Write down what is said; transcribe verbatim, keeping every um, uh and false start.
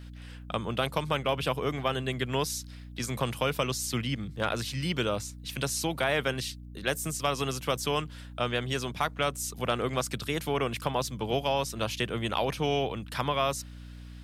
Ähm, und dann kommt man, glaube ich, auch irgendwann in den Genuss, diesen Kontrollverlust zu lieben. Ja, also ich liebe das. Ich finde das so geil, wenn ich, letztens war so eine Situation, äh, wir haben hier so einen Parkplatz, wo dann irgendwas gedreht wurde und ich komme aus dem Büro raus und da steht irgendwie ein Auto und Kameras.